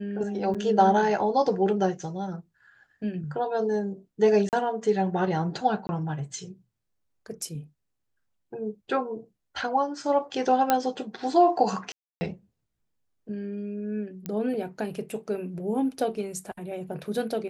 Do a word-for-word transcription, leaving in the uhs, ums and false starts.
그래서 여기 음. 나라의 언어도 모른다 했잖아. 음. 그러면은 내가 이 사람들이랑 말이 안 통할 거란 말이지. 그치. 음, 좀 당황스럽기도 하면서 좀 무서울 것 같긴 해. 음, 너는 약간 이렇게 조금 모험적인 스타일이야? 약간 도전적인